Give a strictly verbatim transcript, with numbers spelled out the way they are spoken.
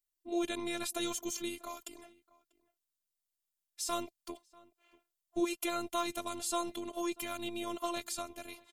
Muiden mielestä joskus liikaakin. Santtu. Huikean taitavan Santun oikea nimi on Aleksanteri,